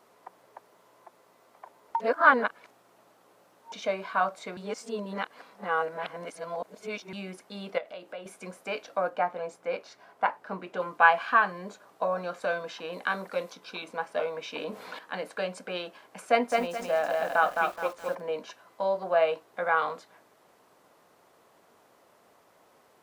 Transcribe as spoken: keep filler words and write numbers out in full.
Look to show you how to use Nina now to use either a basting stitch or a gathering stitch. That can be done by hand or on your sewing machine. I'm going to choose my sewing machine, and it's going to be a centimetre, about three quarters of an inch, all the way around.